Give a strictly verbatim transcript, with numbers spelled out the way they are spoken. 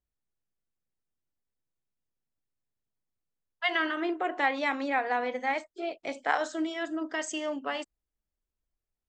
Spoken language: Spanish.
Bueno, no me importaría. Mira, la verdad es que Estados Unidos nunca ha sido un país